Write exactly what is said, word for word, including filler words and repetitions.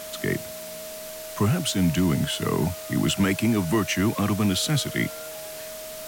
escape. Perhaps in doing so, he was making a virtue out of a necessity.